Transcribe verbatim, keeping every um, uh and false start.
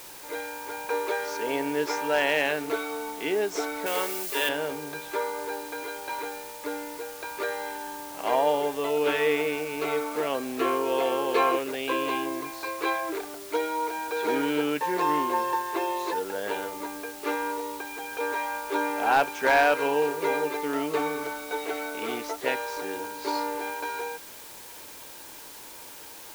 saying this land is condemned. All the way from New Orleans to Jerusalem, I've traveled through East Texas,